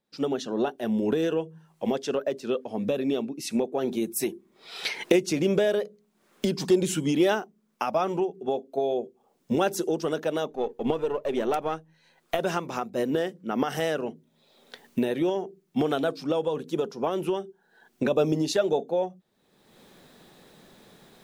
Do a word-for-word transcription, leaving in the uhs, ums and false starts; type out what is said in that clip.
tuna masharola emurero omachiro echire hombere ni ambu isimwa kwangetse echilimbere itukendi subiria abandu boko mwatsi otwanakanako omobero ebyalaba ebe hamba hambene na mahero neryo mona natula oba ulikiba tubanzwa ngabaminyisha ngoko